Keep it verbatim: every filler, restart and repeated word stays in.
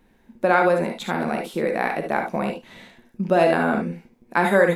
But I wasn't trying to, like, hear that at that point. But um, I heard